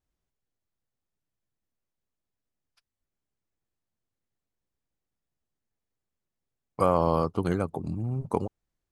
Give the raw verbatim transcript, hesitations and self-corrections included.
Ờ, tôi nghĩ là cũng cũng